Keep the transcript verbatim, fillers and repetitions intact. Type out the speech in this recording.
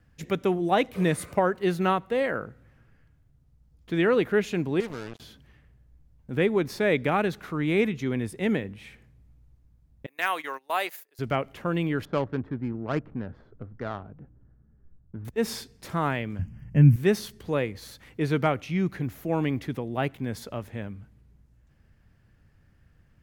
but the likeness part is not there. To the early Christian believers, they would say, God has created you in His image, and now your life is about turning yourself into the likeness of God. This time and this place is about you conforming to the likeness of Him.